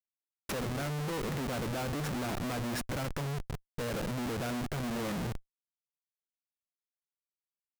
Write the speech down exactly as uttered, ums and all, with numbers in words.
Fernando rigardadis la magistraton per miriganta mien.